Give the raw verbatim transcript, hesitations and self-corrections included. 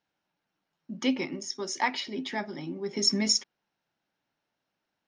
Dickens was actually travelling with his mistress.